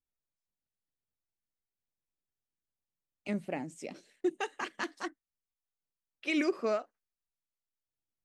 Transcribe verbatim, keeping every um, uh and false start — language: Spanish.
En Francia. ¡Qué lujo!